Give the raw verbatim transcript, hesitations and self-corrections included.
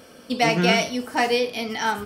baguette, mm-hmm. you cut it in um,